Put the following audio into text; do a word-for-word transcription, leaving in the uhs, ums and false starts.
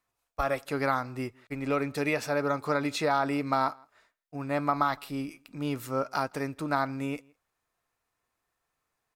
parecchio grandi, quindi loro in teoria sarebbero ancora liceali, ma un Emma Mackey Miv a trentuno anni